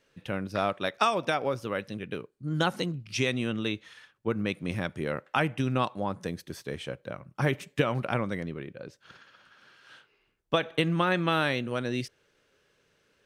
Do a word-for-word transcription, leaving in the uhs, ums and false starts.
it turns out like, oh, that was the right thing to do. Nothing genuinely would make me happier. I do not want things to stay shut down. I don't. I don't think anybody does. But in my mind, one of these